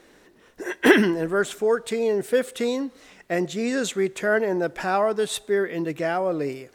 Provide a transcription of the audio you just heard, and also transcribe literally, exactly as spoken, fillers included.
In verse fourteen and fifteen, and Jesus returned in the power of the Spirit into Galilee,